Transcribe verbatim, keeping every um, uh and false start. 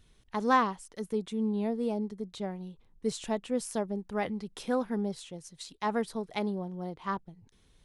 At last, as they drew near the end of the journey, this treacherous servant threatened to kill her mistress if she ever told anyone what had happened.